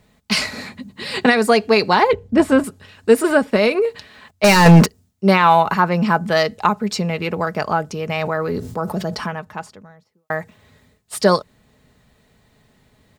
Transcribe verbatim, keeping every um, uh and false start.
And I was like, wait, what? This is this is a thing? And now, having had the opportunity to work at LogDNA, where we work with a ton of customers who are still